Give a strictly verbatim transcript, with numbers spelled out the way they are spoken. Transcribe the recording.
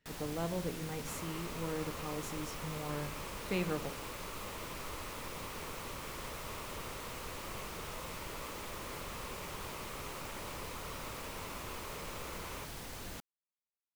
at the level that you might see were the policies more favorable.